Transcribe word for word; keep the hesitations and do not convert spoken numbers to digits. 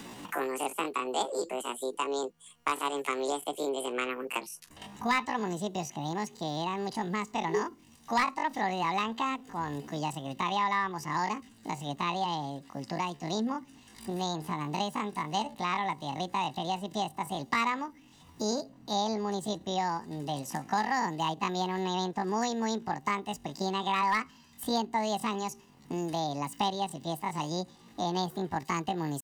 conocer Santander y pues así también pasar en familia este fin de semana, Juan Carlos. Cuatro municipios, creímos que eran muchos más, pero no. Cuatro, Florida Blanca, con cuya secretaria hablábamos ahora, la secretaria de Cultura y Turismo, en San Andrés, Santander, claro, la tierrita de ferias y fiestas, el Páramo, y el municipio del Socorro, donde hay también un evento muy, muy importante. Espequina gradúa ciento diez años de las ferias y fiestas allí en este importante municipio.